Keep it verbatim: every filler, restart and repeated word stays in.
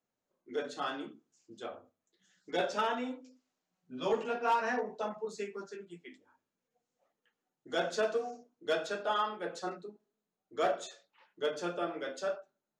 गच्छानि जा। गच्छानि लोट लकार है, उत्तम पुरुष एकवचन की क्रिया है। गच्छतु, गच्छताम, गच्छन्तु, गच्छ, गच्छतम, गच्छत,